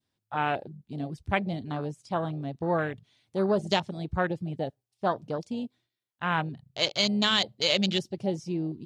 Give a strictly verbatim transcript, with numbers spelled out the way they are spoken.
uh, you know, was pregnant and I was telling my board, there was definitely part of me that felt guilty. Um, and not, I mean, just because you,